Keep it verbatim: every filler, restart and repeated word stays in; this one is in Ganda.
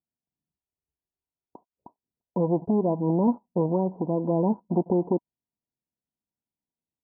Obupiira buno obwa kiragala buteekeddwa